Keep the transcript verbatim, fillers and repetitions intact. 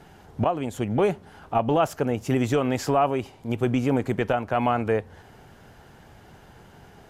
Баловень судьбы, обласканный телевизионной славой, непобедимый капитан команды.